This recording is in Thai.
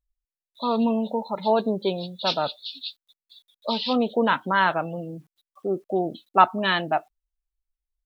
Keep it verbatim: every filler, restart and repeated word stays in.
เออมึงกูขอโทษจริงๆแต่แบบเออช่วงนี้กูหนักมากอะมึงคือกูรับงานแบบ